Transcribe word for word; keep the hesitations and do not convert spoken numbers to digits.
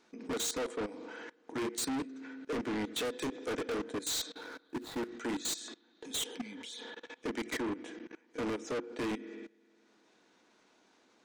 Mustafa, greeted and be rejected by the elders, the chief priests, the scribes, and be killed. And on the third day,